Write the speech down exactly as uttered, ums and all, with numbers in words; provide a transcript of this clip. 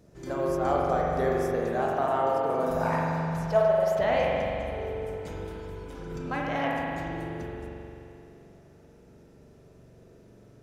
No, so I was like devastated. I thought I was going to die. Still to this day, my dad